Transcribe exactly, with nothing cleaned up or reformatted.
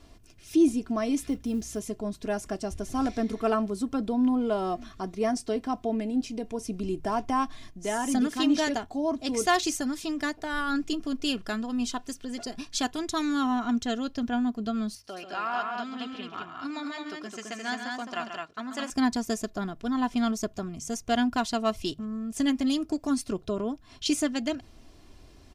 fizic mai este timp să se construiască această sală? Pentru că l-am văzut pe domnul Adrian Stoica pomenind și de posibilitatea de a ridica să nu fim niște gata. corturi. Exact, și să nu fim gata în timp util, ca în două mii șaptesprezece. Și atunci am, am cerut împreună cu domnul Stoica, domnului primar, în momentul când se semnează contract. Am înțeles că în această săptămână, până la finalul săptămânii, să sperăm că așa va fi, să ne întâlnim cu constructorul și să vedem